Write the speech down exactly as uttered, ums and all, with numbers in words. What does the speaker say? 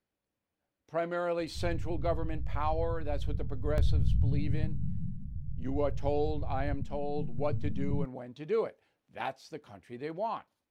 primarily central government power. That's what the progressives believe in. You are told, I am told what to do and when to do it. That's the country they want.